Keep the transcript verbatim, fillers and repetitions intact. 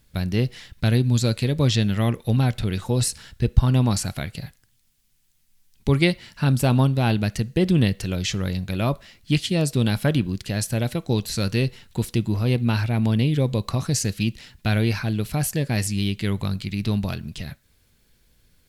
بنده برای مذاکره با ژنرال عمر توریخوس به پاناما سفر کرد. بورگه همزمان و البته بدون اطلاع شورای انقلاب یکی از دو نفری بود که از طرف قطب‌زاده گفتگوهای محرمانه‌ای را با کاخ سفید برای حل و فصل قضیه گروگانگیری دنبال می‌کرد.